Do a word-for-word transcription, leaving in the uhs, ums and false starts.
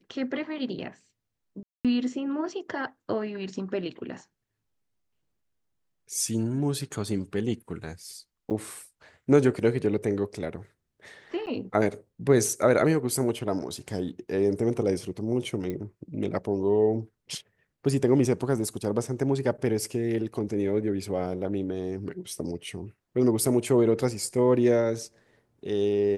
¿Qué preferirías? ¿Vivir sin música o vivir sin películas? ¿Sin música o sin películas? Uf, no, yo creo que yo lo tengo claro. Sí, A ver, pues, a ver, a mí me gusta mucho la música y evidentemente la disfruto mucho, me, me la pongo, pues sí tengo mis épocas de escuchar bastante música, pero es que el contenido audiovisual a mí me, me gusta mucho. Pues me gusta mucho ver otras historias,